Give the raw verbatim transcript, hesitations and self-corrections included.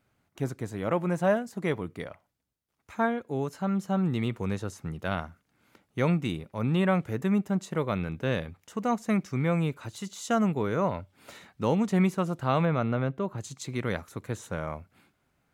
계속해서 여러분의 사연 소개해볼게요. 팔오삼삼님이 보내셨습니다. 영디, 언니랑 배드민턴 치러 갔는데 초등학생 두 명이 같이 치자는 거예요. 너무 재밌어서 다음에 만나면 또 같이 치기로 약속했어요.